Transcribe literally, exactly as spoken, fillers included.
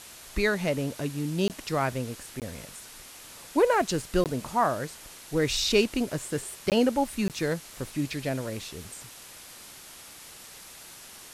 spearheading a unique driving experience. We're not just building cars, we're shaping a sustainable future for future generations.